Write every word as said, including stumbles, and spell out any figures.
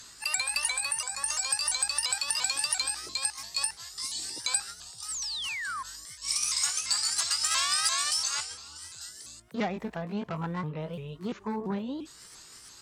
Ya itu tadi pemenang dari giveaway.